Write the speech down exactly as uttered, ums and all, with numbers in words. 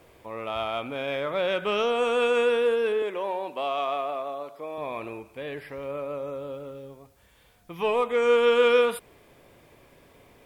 La mer est belle en bas quand nous pêcheurs voguent